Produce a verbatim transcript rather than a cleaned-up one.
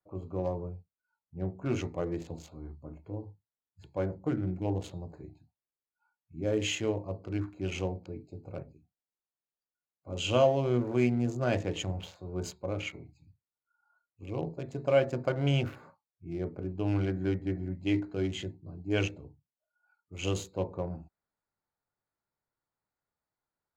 с головы, неуклюже повесил свое пальто и спокойным голосом ответил: «Я ищу отрывки желтой тетради». «Пожалуй, вы не знаете, о чем вы спрашиваете. Желтая тетрадь — это миф. Ее придумали для людей, кто ищет надежду в жестоком